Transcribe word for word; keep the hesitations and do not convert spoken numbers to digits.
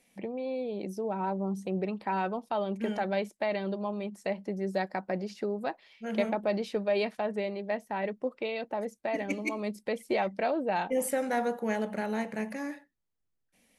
Sempre me zoavam, assim, brincavam, falando que eu Hum, estava esperando o momento certo de usar a capa de chuva, que a uhum. capa de chuva ia fazer aniversário, porque eu estava esperando um momento especial para usar. E você andava com ela pra lá e pra cá?